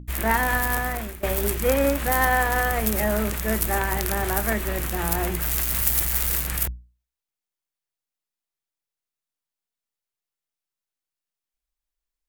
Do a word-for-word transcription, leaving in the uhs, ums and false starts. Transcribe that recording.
Bye, Daisy, bye. Oh, goodbye, my lover, goodbye.